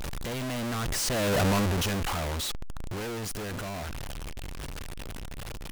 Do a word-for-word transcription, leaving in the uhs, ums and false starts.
they may not say among the Gentiles, where is their God?